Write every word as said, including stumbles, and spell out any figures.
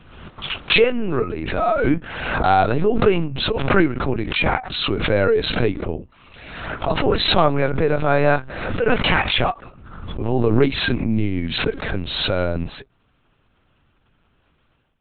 Generally, though, uh, they've all been sort of pre-recorded chats with various people. I thought it's time we had a bit of a, uh, bit of a catch-up with all the recent news that concerns